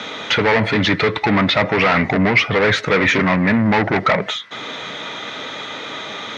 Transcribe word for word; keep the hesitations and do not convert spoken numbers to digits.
Se volen fins i tot començar a posar en comú serveis tradicionalment molt locals.